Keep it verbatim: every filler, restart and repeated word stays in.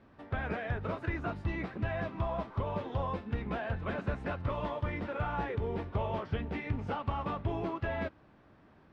Перед розрізав сніг, немов холодний мед, везе святковий драйв у кожен дім, забава буде.